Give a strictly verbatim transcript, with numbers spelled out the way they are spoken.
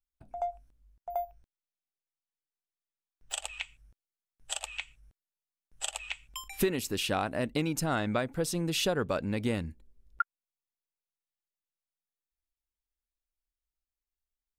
Finish the shot at any time by pressing the shutter button again.